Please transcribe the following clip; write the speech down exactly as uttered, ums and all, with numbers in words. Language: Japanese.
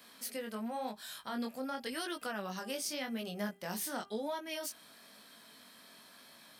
ですけれども、あのこの後夜からは激しい雨になって、明日は大雨予想。